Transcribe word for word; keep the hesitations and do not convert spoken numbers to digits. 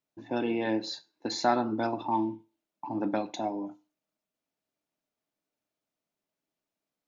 For thirty years, the Southern Bell hung on the bell tower.